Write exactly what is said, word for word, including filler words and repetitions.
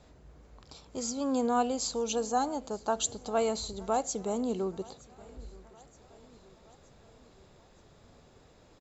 извини но алиса уже занята так что твоя судьба тебя не любит